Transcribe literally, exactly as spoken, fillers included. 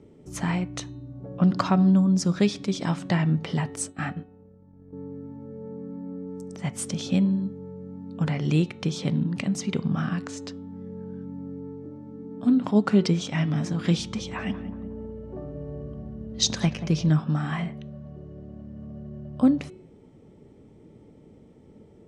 Zeit und komm nun so richtig auf deinem Platz an. Setz dich hin oder leg dich hin, ganz wie du magst, und ruckel dich einmal so richtig ein. Streck dich nochmal und